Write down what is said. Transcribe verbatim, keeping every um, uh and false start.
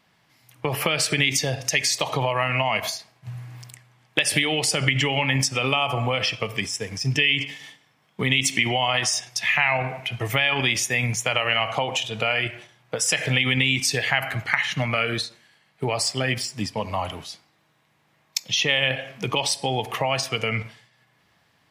Well, first we need to take stock of our own lives. Lest we also be drawn into the love and worship of these things. Indeed, we need to be wise to how to prevail these things that are in our culture today. But secondly, we need to have compassion on those who are slaves to these modern idols. Share the gospel of Christ with them